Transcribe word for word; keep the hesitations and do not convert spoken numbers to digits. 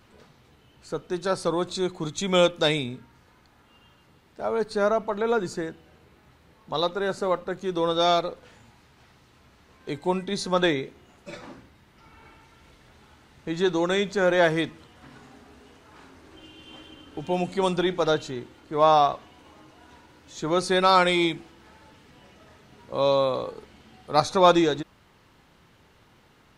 सत्तेच्या सर्वोच्च खुर्ची मिळत नाही त्यावेळेस चेहरा पडलेला दिसेल. मला तरी असं वाटतं की दोन हजार एकोणतीसमध्ये हे जे दोनही चेहरे आहेत उपमुख्यमंत्री पदाचे किंवा शिवसेना आणि राष्ट्रवादी